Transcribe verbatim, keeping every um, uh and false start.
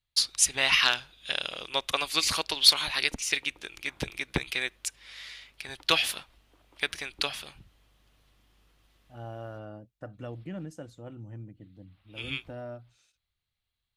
سباحة، آه، نط. انا فضلت اخطط بصراحة لحاجات كتير جدا جدا جدا، كانت كانت تحفة، بجد كانت تحفة. آه طب لو جينا نسأل سؤال مهم جدا، لو مم. انت